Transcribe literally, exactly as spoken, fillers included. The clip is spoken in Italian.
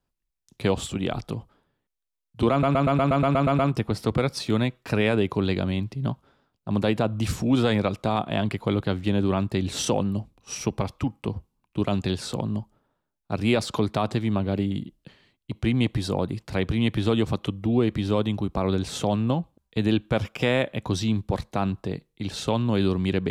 che ho studiato, durante questa operazione crea dei collegamenti, no? La modalità diffusa in realtà è anche quello che avviene durante il sonno, soprattutto durante il sonno. Riascoltatevi magari i primi episodi. Tra i primi episodi ho fatto due episodi in cui parlo del sonno e del perché è così importante il sonno e dormire bene.